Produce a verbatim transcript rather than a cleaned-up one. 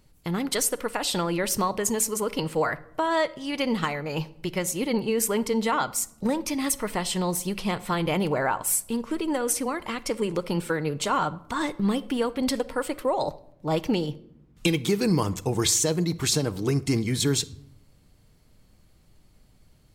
And I'm just the professional your small business was looking for. But you didn't hire me because you didn't use LinkedIn Jobs. LinkedIn has professionals you can't find anywhere else, including those who aren't actively looking for a new job, but might be open to the perfect role, like me. In a given month, over seventy percent of LinkedIn users